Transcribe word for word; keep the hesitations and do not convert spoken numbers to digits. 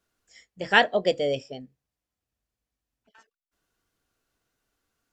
Dejar o que te dejen.